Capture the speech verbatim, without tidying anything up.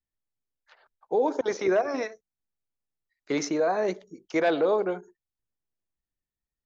¡Oh, felicidades! ¡Felicidades! ¡Qué gran logro!